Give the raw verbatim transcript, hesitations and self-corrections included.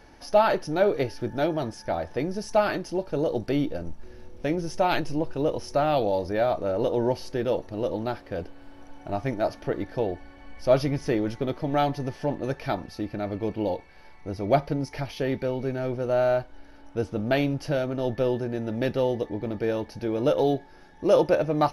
Started to notice with No Man's Sky, things are starting to look a little beaten. Things are starting to look a little Star Warsy, aren't they? A little rusted up, a little knackered. And I think that's pretty cool. So as you can see, we're just going to come round to the front of the camp so you can have a good look. There's a weapons cache building over there. There's the main terminal building in the middle that we're going to be able to do a little, little bit of a